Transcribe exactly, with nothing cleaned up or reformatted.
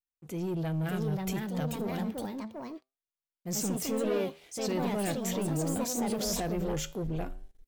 Det gillar när alla tittar på en. på en. Men som tur är så är det bara treorna som röstar i vår skola.